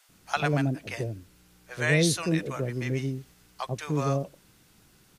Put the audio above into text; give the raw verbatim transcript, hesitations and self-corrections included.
Parliament again. Very soon it will be maybe October